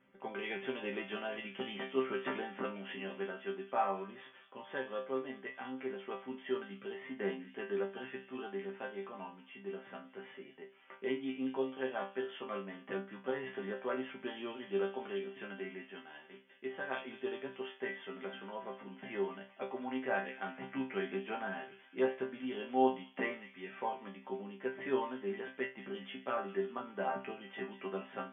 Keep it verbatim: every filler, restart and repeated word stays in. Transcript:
Congregazione dei Legionari di Cristo, Sua Eccellenza Monsignor Velasio De Paulis, conserva attualmente anche la sua funzione di Presidente della Prefettura degli Affari Economici della Santa Sede. Egli incontrerà personalmente al più presto gli attuali superiori della Congregazione dei Legionari e sarà il delegato stesso nella sua nuova funzione a comunicare anzitutto ai Legionari e a stabilire modi, tempi e forme di comunicazione degli aspetti principali del mandato ricevuto dal Santo